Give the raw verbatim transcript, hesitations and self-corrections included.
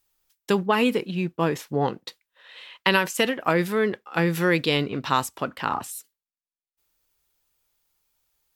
the way that you both want. And I've said it over and over again in past podcasts.